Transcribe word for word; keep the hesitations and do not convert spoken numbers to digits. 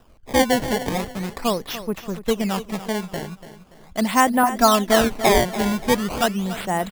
pulled us up in a coach which was big enough to hold them, and had not gone very far when the city suddenly said,